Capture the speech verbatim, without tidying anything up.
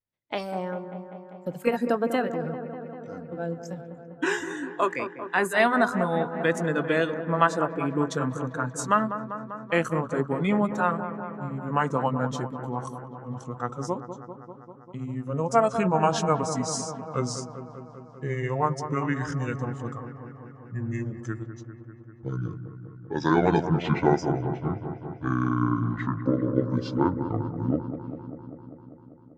זה התפקיד הכי טוב בצוות, אבל בסדר. אוקיי, אז היום אנחנו בעצם נדבר ממש על הפעילות של המחלקה עצמה, איך ומתי בונים אותה, ומה היתרון באנשי פיתוח במחלקה כזאת. ואני רוצה להתחיל ממש מהבסיס, אז אורן תספר לי איך נראית המחלקה, עם מי מורכבת. אז היום אנחנו שישה עשר אנשים, שכבר עבר בישראל וגם בניו יורק.